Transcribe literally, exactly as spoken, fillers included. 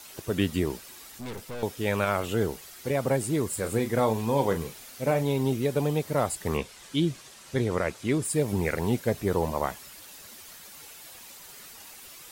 победил. Мир Толкиена ожил, преобразился, заиграл новыми, ранее неведомыми красками и превратился в мир Ника Перумова.